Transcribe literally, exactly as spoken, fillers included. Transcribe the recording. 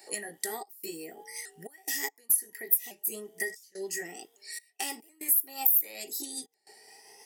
an adult feel? What happened to protecting the children? And then this man said he